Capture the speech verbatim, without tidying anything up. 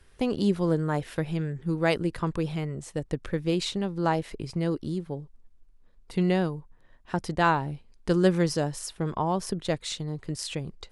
Nothing evil in life for him who rightly comprehends that the privation of life is no evil. To know how to die delivers us from all subjection and constraint.